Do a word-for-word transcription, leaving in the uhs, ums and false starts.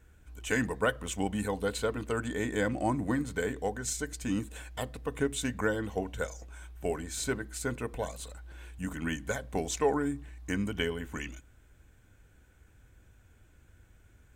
The Chamber Breakfast will be held at seven thirty a.m. on Wednesday, August sixteenth at the Poughkeepsie Grand Hotel, forty Civic Center Plaza. You can read that full story in the Daily Freeman.